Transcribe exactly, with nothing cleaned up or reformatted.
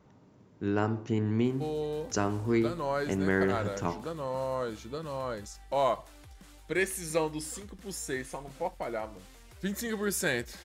Lam Pin-min, oh, Zhang Hui, nós, and né, Mary Hatow. Ajuda nós, ajuda nós. Ó, precisão do cinco por seis, só não pode falhar, mano. vinte e cinco por cento.